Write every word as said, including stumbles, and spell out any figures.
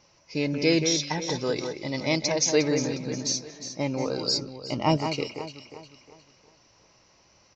He engaged actively in an anti-slavery movement and was an advocate.